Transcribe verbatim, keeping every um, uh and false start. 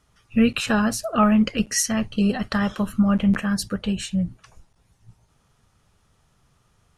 Rickshaws aren't exactly a type of modern transportation.